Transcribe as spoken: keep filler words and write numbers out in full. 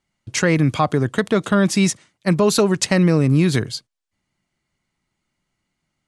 trade in popular cryptocurrencies, and boasts over ten million users.